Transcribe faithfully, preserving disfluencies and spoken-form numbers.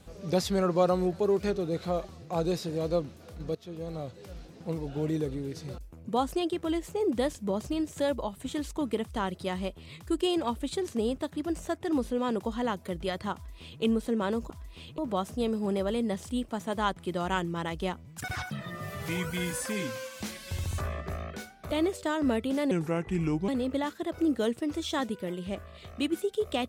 दस मिनट बाद हम ऊपर उठे तो देखा आधे से ज़्यादा बच्चे जो है ना उनको गोली लगी हुई थी। बोस्निया की पुलिस ने दस बोस्नियन सर्ब ऑफिशियल्स को गिरफ्तार किया है क्योंकि इन ऑफिशियल्स ने तकरीबन सत्तर मुसलमानों को हलाक कर दिया था। इन मुसलमानों को बोस्निया में होने वाले नस्ली फसादात के दौरान मारा गया। बीबीसी टेनिस स्टार मार्टिना नेवराटिलोवा ने बिलाखिर अपनी गर्लफ्रेंड से शादी कर ली है। बीबीसी की कैट